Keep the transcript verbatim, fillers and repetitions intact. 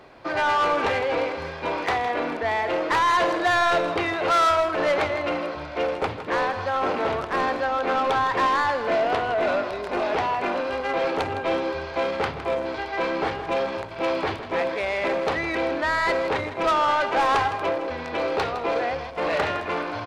Lonely, and that I love you only. I don't know, I don't know why I love you, but I do. I can't sleep nights because I